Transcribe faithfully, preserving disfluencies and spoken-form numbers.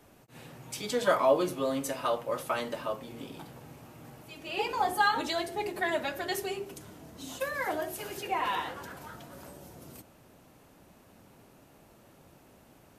Teachers are always willing to help or find the help you need. C P, hey Melissa, would you like to pick a current event for this week? Sure, let's see what you got.